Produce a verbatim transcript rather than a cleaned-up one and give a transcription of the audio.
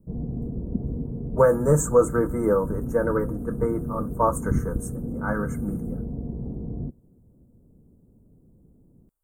When this was revealed, it generated debate on foster ships in the Irish media.